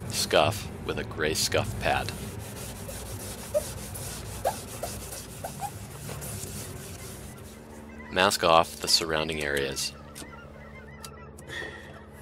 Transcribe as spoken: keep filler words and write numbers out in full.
Scuff with a gray scuff pad. Mask off the surrounding areas.